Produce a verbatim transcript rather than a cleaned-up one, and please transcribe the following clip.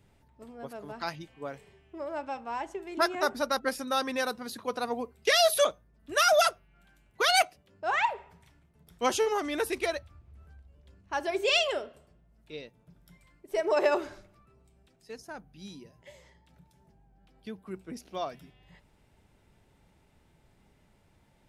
Vamos lá, Vou ficar rico agora. Vamos lá pra baixo, ovelhinha. Mas tá, você tá pensando na mineira pra ver se encontrava algum... Que isso? Não! Oi? Eu achei uma mina sem querer. Razorzinho? Que? Você morreu. Você sabia que o Creeper explode?